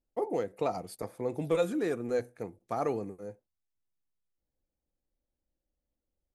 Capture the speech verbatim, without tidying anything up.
Como é? Claro, você tá falando com um brasileiro, né? Parou, né?